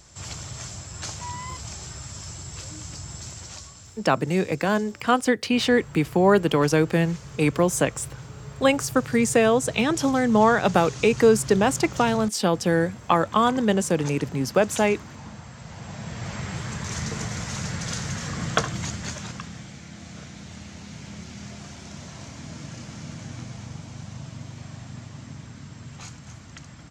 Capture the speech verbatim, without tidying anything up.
Dabanu Igun concert t-shirt before the doors open, April sixth. Links for pre-sales and to learn more about A C O's domestic violence shelter are on the Minnesota Native News website.